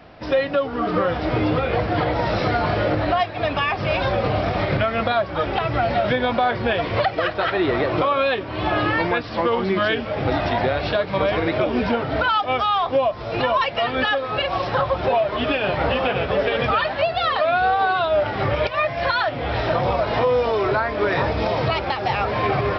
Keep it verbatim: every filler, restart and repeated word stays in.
Say no rude words. Like I'm embarrassing. You're not going to embarrass me? On camera, no. You think I'm embarrass me? Where's that video? Get oh, mate. This is Rosemary. Shag my mate. Stop uh, off! What? No, what? I didn't. That's Mitchell. What? You didn't? You didn't? You said you didn't? I didn't! Oh. You're a cunt! Oh, language. Black that bit out.